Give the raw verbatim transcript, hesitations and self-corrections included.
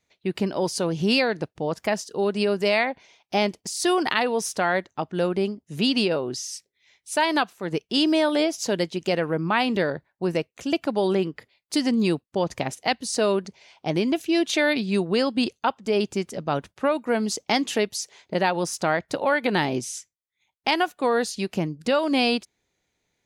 You can also hear the podcast audio there, and soon I will start uploading videos. Sign up for the email list so that you get a reminder with a clickable link to the new podcast episode. And in the future, you will be updated about programs and trips that I will start to organize. And of course, you can donate